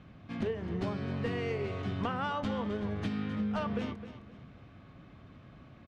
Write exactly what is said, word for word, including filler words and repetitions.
Then one day, my woman up and